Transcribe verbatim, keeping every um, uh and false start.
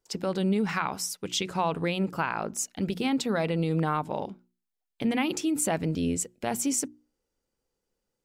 to build a new house, which she called Rain Clouds, and began to write a new novel. In the nineteen seventies, Bessie